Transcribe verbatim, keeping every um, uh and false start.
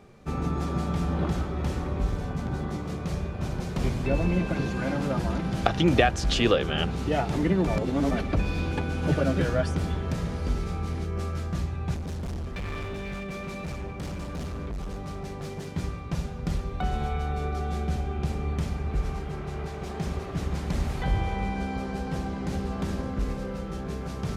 Dude, yell at me if I just ran over that line. I think that's Chile, man. Yeah, I'm getting remote. Hope I don't get arrested.